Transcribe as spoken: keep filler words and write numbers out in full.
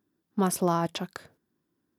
Maslačak.